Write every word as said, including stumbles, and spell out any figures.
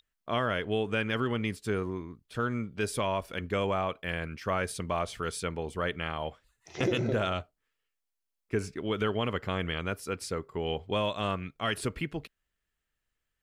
All right. Well, then everyone needs to turn this off and go out and try some Bosphorus symbols right now. And uh, because they're one of a kind, man. That's that's so cool. Well, um, all right. So people